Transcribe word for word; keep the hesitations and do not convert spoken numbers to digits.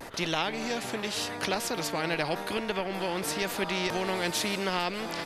Die Lage hier finde ich klasse. Das war einer der Hauptgründe, warum wir uns hier für die Wohnung entschieden haben.